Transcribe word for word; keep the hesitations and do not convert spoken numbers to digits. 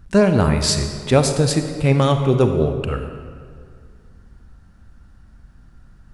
There lies it, just as it came out of the water.